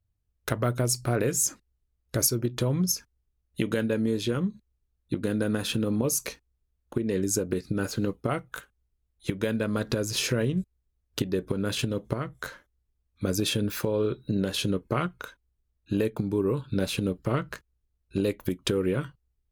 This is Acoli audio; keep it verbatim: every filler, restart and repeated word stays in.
Kabaka's Palace, Kasubi Tombs, Uganda Museum, Uganda National Mosque, Queen Elizabeth National Park, Uganda Martyrs Shrine, Kidepo National Park, Musician Fall National Park, Lake Mburo National Park, Lake Victoria,